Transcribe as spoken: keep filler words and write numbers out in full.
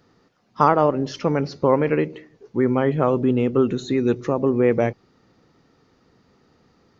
Had our instruments permitted it, we might have been able to see the trouble way back.